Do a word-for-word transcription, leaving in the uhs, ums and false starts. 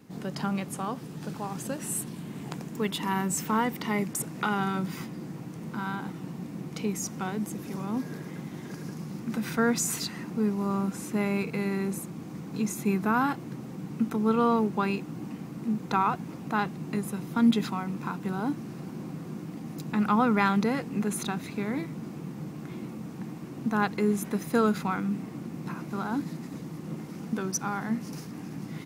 the tongue itself, the glossus, which has five types of uh, taste buds, if you will. The first we will say is, you see that? The little white dot, that is a fungiform papilla. And all around it, the stuff here, that is the filiform papilla. Those are.